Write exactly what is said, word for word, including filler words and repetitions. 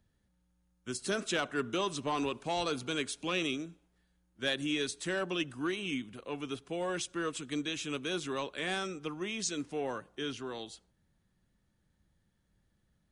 This tenth chapter builds upon what Paul has been explaining, that he is terribly grieved over the poor spiritual condition of Israel and the reason for Israel's